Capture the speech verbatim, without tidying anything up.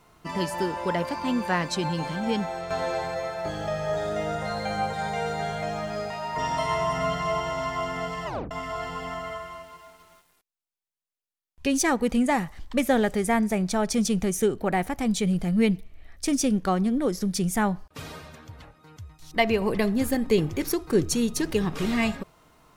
Thời sự của Đài Phát thanh và Truyền hình Thái Nguyên. Kính chào quý thính giả, bây giờ là thời gian dành cho chương trình thời sự của Đài Phát thanh Truyền hình Thái Nguyên. Chương trình có những nội dung chính sau. Đại biểu Hội đồng Nhân dân tỉnh tiếp xúc cử tri trước kỳ họp thứ hai.